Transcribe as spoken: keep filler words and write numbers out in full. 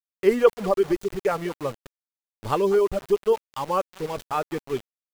এইরকম ভাবে বেঁচে থেকে আমিও ক্লান্ত। ভালো হয়ে ওঠার জন্য আমার তোমার সাহায্যের প্রয়োজন।